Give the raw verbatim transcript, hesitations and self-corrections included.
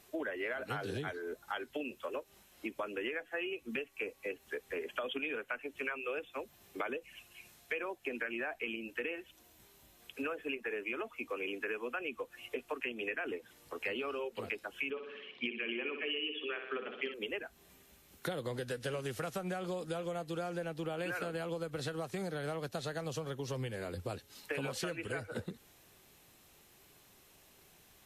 locura llegar no al, al, al punto, ¿no? Y cuando llegas ahí, ves que este, Estados Unidos está gestionando eso, ¿vale? Pero que en realidad el interés no es el interés biológico ni el interés botánico, es porque hay minerales, porque hay oro, porque hay zafiro, y en realidad lo que hay ahí es una explotación minera. Claro, con que te, te lo disfrazan de algo de algo natural, de naturaleza, claro, de algo de preservación, en realidad lo que están sacando son recursos minerales, vale, te como siempre.